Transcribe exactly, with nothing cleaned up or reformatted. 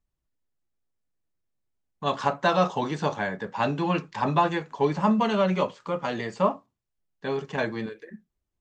어, 갔다가 거기서 가야 돼. 반동을 단박에 거기서 한 번에 가는 게 없을걸, 발리에서? 내가 그렇게 알고 있는데.